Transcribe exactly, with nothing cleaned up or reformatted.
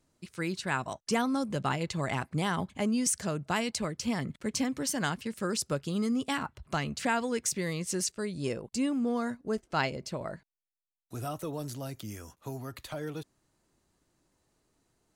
free travel. Download the Viator app now and use code Viator ten for ten percent off your first booking in the app. Find travel experiences for you. Do more with Viator. Without the ones like you, who work tirelessly